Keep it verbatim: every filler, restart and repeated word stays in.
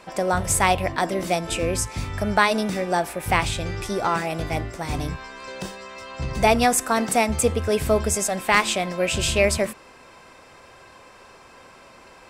alongside her other ventures, combining her love for fashion, P R, and event planning. Danielle's content typically focuses on fashion, where she shares her